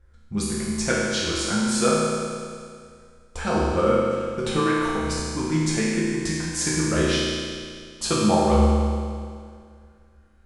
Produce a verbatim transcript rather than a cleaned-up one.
was the contemptuous answer. Tell her that her request will be taken into consideration tomorrow.